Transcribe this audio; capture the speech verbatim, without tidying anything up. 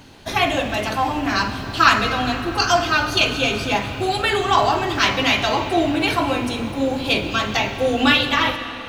แค่เดินไปจะเข้าห้องน้ำผ่านไปตรงนั้นกูก็เอาเท้าเขี่ยเขี่ยเขี่ยกูก็ไม่รู้หรอกว่ามันหายไปไหนแต่ว่ากูไม่ได้ขโมยจริงกูเห็นมันแต่กูไม่ได้